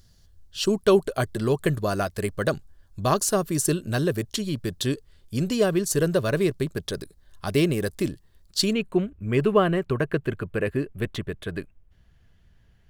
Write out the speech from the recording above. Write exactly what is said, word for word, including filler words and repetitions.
Shoot out at Lokhandwala திரைப்படம் box ஆஃபிஸில் நல்ல வெற்றியைப் பெற்று இந்தியாவில் சிறந்த வரவேற்பைப் பெற்றது, அதே நேரத்தில் சீனிக்கும் மெதுவான தொடக்கத்திற்குப் பிறகு வெற்றி பெற்றது.